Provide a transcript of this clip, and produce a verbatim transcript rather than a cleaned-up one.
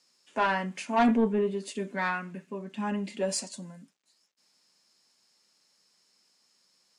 burn tribal villages to the ground before returning to their settlements.